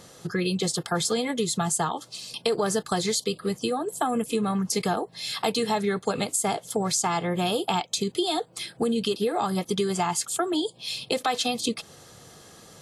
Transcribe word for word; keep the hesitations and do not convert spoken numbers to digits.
greeting just to personally introduce myself. It was a pleasure speaking with you on the phone a few moments ago. I do have your appointment set for Saturday at two p m When you get here, all you have to do is ask for me. If by chance you